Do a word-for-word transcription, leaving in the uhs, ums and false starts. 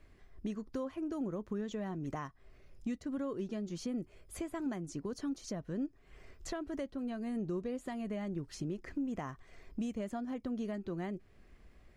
미국도 행동으로 보여줘야 합니다. 유튜브로 의견 주신 세상 만지고 청취자분, 트럼프 대통령은 노벨상에 대한 욕심이 큽니다. 미 대선 활동 기간 동안